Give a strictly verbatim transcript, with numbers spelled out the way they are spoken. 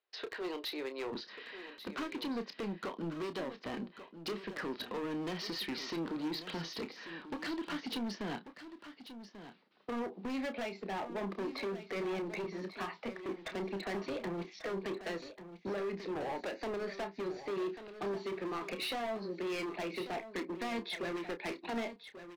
coming onto you and yours. The packaging that's been gotten rid of then, difficult or unnecessary single-use plastic, what kind of packaging was that? What kind of packaging was that? Well, we replaced about one point two billion pieces of plastic since twenty twenty, and we still think there's loads more, but some of the stuff you'll see on the supermarket shelves will be in places like fruit and veg, where we've replaced Planet,